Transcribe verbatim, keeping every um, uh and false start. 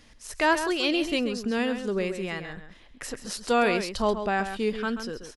Scarcely anything was known of Louisiana, except the stories told by a few hunters.